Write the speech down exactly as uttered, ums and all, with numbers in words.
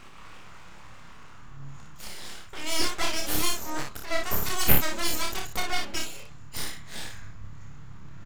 Великолепный звук, надо срочно вызвать автомобиль.